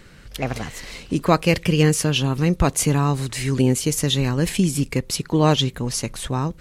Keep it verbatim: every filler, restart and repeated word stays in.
É verdade. E qualquer criança ou jovem pode ser alvo de violência, seja ela física, psicológica ou sexual,